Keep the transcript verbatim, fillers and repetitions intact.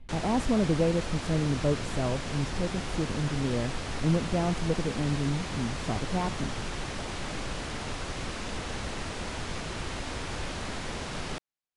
I asked one of the waiters concerning the boat itself and was taken to see the engineer and went down to look at the engine and saw the captain.